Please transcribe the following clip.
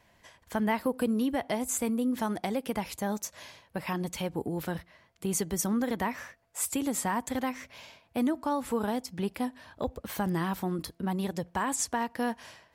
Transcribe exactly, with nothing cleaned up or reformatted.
Vandaag ook een nieuwe uitzending van Elke Dag Telt. We gaan het hebben over deze bijzondere dag, Stille Zaterdag, en ook al vooruitblikken op vanavond, wanneer de paasbaken